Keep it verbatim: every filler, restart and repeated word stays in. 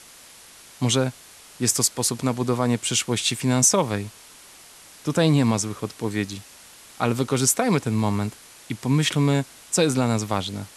Może jest to sposób na budowanie przyszłości finansowej? Tutaj nie ma złych odpowiedzi, ale wykorzystajmy ten moment i pomyślmy, co jest dla nas ważne.